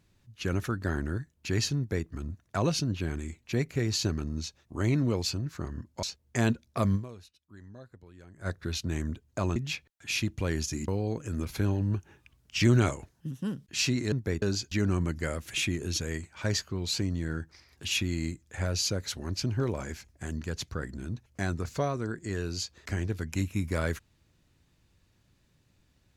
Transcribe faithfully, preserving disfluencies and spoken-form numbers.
Jennifer Garner, Jason Bateman, Allison Janney, J K. Simmons, Rainn Wilson from Us, and a most remarkable young actress named Ellen Page. She plays the role in the film Juno. Mm-hmm. She is Juno MacGuff. She is a high school senior. She has sex once in her life and gets pregnant. And the father is kind of a geeky guy.